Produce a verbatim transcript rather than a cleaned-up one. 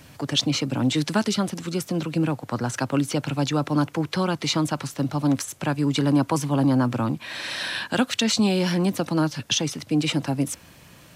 skutecznie się bronić. W dwa tysiące dwudziestym drugim roku podlaska policja prowadziła ponad półtora tysiąca postępowań w sprawie udzielenia pozwolenia na broń. Rok wcześniej nieco ponad sześćset pięćdziesiąt, a więc